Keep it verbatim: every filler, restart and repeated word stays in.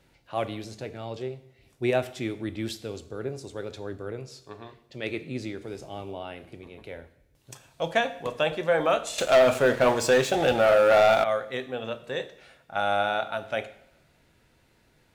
how to use this technology. We have to reduce those burdens, those regulatory burdens, mm-hmm. to make it easier for this online convenient care. Okay, well, thank you very much uh, for your conversation in our, uh, our eight minute update. Uh, and thank